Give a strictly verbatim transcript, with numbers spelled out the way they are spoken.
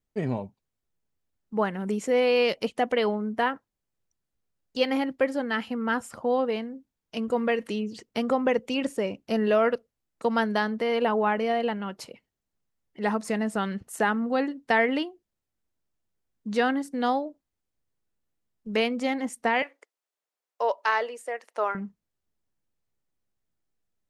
Mismo. Bueno, dice esta pregunta, ¿quién es el personaje más joven en convertir- en convertirse en Lord Comandante de la Guardia de la Noche? Las opciones son Samuel Tarly, Jon Snow, Benjen Stark o Alistair Thorne.